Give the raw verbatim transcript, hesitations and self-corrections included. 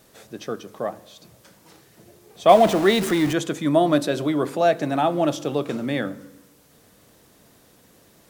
the church of Christ. So I want to read for you just a few moments as we reflect, and then I want us to look in the mirror.